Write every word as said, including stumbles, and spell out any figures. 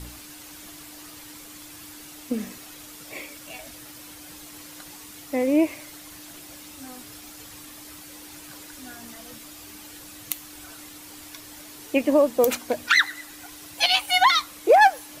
Ready? No. No, I'm ready. You have to hold both, but